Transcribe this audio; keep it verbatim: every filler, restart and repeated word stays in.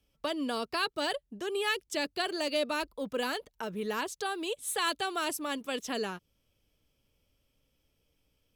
अपन नौका पर दुनियाक चक्कर लगयबाक उपरान्त अभिलाष टॉमी सातम आसमान पर छलाह।